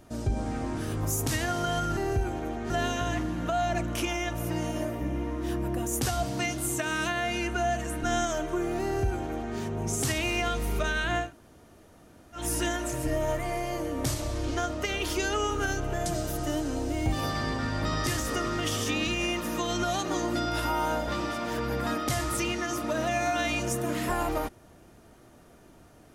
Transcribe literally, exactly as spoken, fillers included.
I'm still alive, but I can't feel. I got stuff inside, but it's not real. They say I'm fine, synthetic, nothing human left in me. Just a machine full of moving parts. I got emptiness where I used to have a